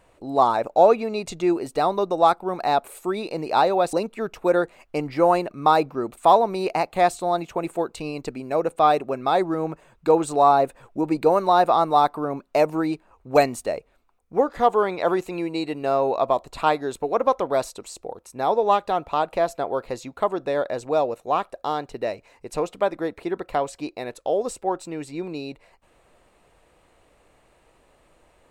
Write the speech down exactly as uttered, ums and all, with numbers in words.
live. All you need to do is download the Locker Room app free in the iOS, link your Twitter, and join my group. Follow me at Castellani twenty fourteen to be notified when my room goes live. We'll be going live on Locker Room every Wednesday. We're covering everything you need to know about the Tigers, but what about the rest of sports? Now the Locked On Podcast Network has you covered there as well with Locked On Today. It's hosted by the great Peter Bukowski, and it's all the sports news you need